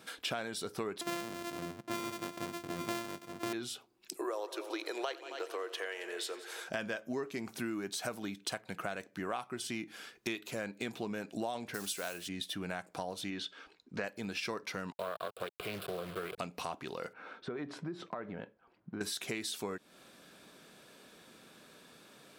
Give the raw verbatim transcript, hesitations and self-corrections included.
China's authority is relatively enlightened authoritarianism, and that working through its heavily technocratic bureaucracy, it can implement long-term strategies to enact policies that in the short term are, are quite painful and very unpopular. So it's this argument, this case for